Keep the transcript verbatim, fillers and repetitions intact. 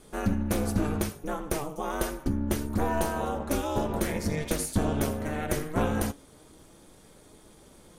He's the number one. Crowd go crazy just to look at him run.